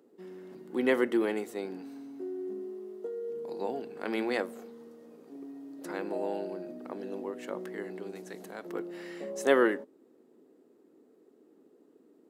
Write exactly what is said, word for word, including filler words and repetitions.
we never do anything alone. I mean, we have time alone when I'm in the workshop here and doing things like that, but it's never